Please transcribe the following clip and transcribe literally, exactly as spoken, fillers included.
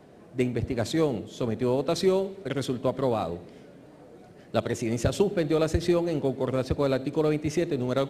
de investigación sometido a votación, resultó aprobado. La presidencia suspendió la sesión en concordancia con el artículo veintisiete, número